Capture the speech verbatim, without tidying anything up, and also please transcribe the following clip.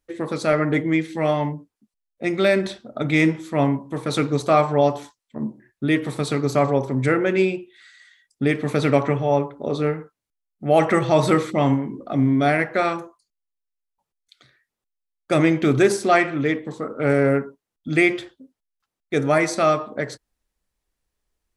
Professor Ivan Digby from England, again from Professor Gustav Roth, from late Professor Gustav Roth from Germany, late Professor Doctor Hauser, Walter Hauser from America. Coming to this slide, late, uh, late Kidwai Saab, ex